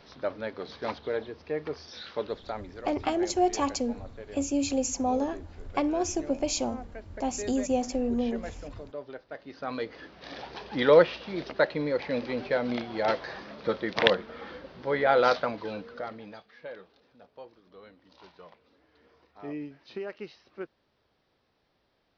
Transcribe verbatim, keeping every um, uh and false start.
An amateur tattoo is usually smaller and more superficial, thus easier to remove.